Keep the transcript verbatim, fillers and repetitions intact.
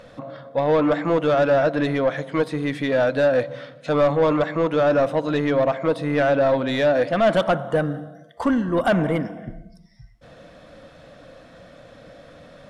وهو المحمود على عدله وحكمته في أعدائه، كما هو المحمود على فضله ورحمته على أوليائه. كما تقدم، كل أمر